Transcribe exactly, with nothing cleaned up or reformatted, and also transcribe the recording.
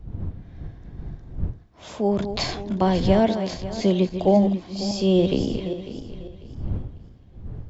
форт боярд целиком серии.